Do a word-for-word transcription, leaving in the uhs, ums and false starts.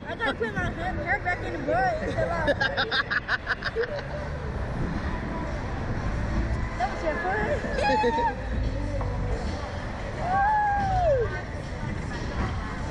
I gotta put my hair back in the bud until I... That was your fun? Yeah!